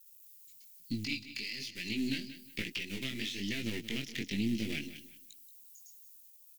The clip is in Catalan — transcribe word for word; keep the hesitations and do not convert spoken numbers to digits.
Dic que és benigna perquè no va més enllà del plat que tenim davant.